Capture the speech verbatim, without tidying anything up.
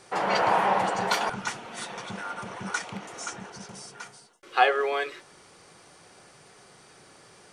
Hi everyone.